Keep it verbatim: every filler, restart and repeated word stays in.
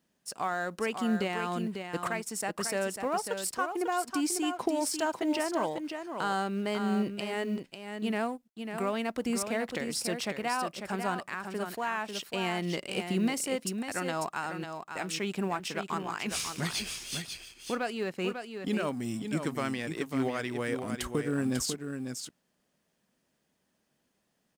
are breaking, are down, breaking down the Crisis episodes, but we're also just talking about D C cool stuff in general, um, and, and and you know, you know, growing up with these characters. So check it out. It comes on after the Flash, and if you miss it, I don't know. I don't know. I'm sure you can watch it online. What about you, Iffy? What about you, Iffy? You know me. You, know you can me. find me at Iffy Wadiway on Twitter and Instagram.